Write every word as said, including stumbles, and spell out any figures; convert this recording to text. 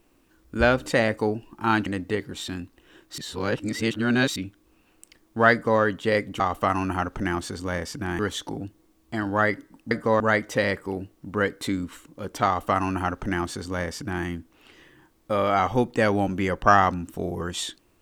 Left tackle, Andre Dickerson. Right guard, Jack Joff. I don't know how to pronounce his last name. Driscoll. And right, right guard, right tackle, Brett Tooth. Atoff. I don't know how to pronounce his last name. Uh, I hope that won't be a problem for us.